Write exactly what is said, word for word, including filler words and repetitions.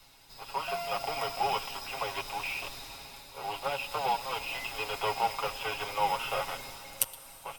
Услышать знакомый голос любимой ведущей. Узнать, что волнует жителей на другом конце земного шара.